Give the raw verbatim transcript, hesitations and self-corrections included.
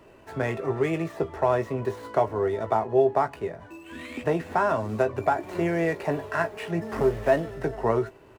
made a really surprising discovery about Wolbachia. They found that the bacteria can actually prevent the growth